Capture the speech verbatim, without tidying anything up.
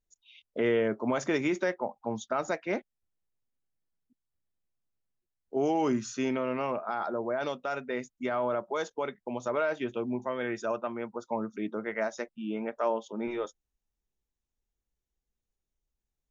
Eh, ¿cómo es que dijiste? Con- ¿Constanza qué? Uy, sí, no, no, no, ah, lo voy a anotar desde ahora, pues, porque como sabrás, yo estoy muy familiarizado también, pues, con el frito que hace aquí en Estados Unidos.